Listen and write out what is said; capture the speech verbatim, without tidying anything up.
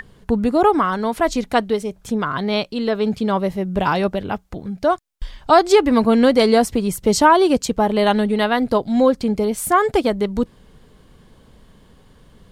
pubblico romano fra circa due settimane, il ventinove febbraio per l'appunto. Oggi abbiamo con noi degli ospiti speciali che ci parleranno di un evento molto interessante che ha debuttato